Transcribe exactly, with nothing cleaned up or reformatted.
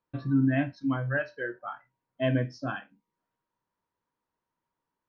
to do next to my Raspberry Pi? M H side.